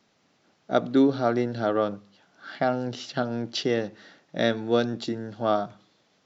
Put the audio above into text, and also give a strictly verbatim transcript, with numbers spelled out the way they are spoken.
Abdul Halim Haron Hang Chang Chieh and Wen Jinhua